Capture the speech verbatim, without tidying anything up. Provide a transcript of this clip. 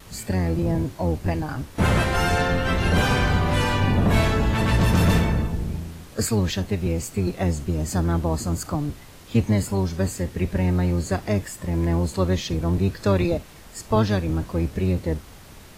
Australian Opena. Slušate vijesti S B S-a na bosanskom. Hitne službe se pripremaju za ekstremne uslove širom Viktorije s požarima koji prijete